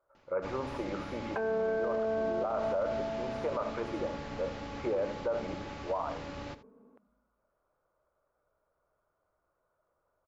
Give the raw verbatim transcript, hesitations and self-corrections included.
Raggiunse gli uffici di John Lazard insieme al presidente Pierre David Wynne.